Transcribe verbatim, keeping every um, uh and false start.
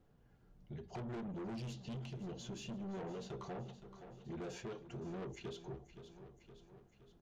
Les problèmes de logistique mirent ceux-ci d'humeur massacrante et l'affaire tourna au fiasco.